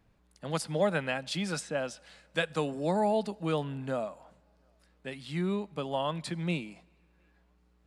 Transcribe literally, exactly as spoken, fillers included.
And what's more than that, Jesus says that the world will know that you belong to me